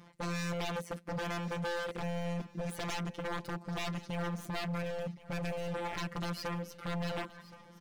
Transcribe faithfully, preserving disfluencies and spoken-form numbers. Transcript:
Ee, maalesef bu dönemde de e, liselerdeki ve ortaokullardaki yoğun sınavları nedeniyle arkadaşlarımız problem